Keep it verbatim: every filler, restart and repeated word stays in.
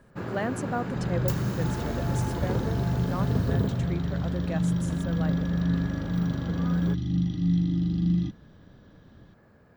A glance about the table convinced her that Missus Vanderbilt could not have meant to treat her other guests so lightly.